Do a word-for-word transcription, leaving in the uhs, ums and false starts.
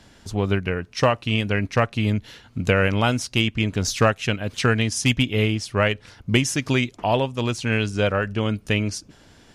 whether they're trucking, they're in trucking, they're in landscaping, construction, attorneys, C P As, right? Basically, all of the listeners that are doing things